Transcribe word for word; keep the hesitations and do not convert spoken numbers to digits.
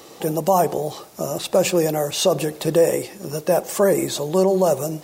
in the Bible, uh, especially in our subject today, that that phrase, a little leaven,